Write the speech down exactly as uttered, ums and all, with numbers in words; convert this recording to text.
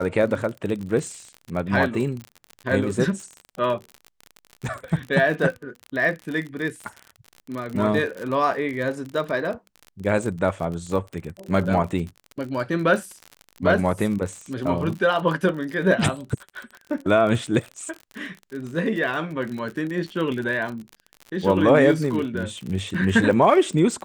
بعد كده دخلت ليج بريس مجموعتين حلو هيفي سيتس. اه يعني انت لعبت ليج بريس مجموعتين اه اللي هو ايه جهاز الدفع ده جهاز الدفع بالظبط كده ده مجموعتين مجموعتين بس بس مجموعتين بس مش المفروض اه تلعب اكتر من كده يا عم لا مش لسه ازاي يا عم مجموعتين؟ ايه الشغل ده يا عم؟ ايه شغل والله يا النيو ابني سكول ده؟ مش مش مش لا، ما هو مش نيو سكول